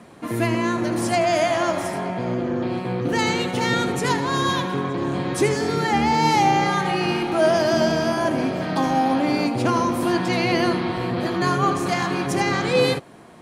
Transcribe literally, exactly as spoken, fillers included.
found themselves. They can talk to anybody, only confident and non-savvy daddy.